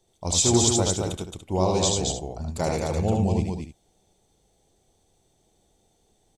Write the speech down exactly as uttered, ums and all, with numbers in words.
El seu estat actual és bo, encara que molt modificat.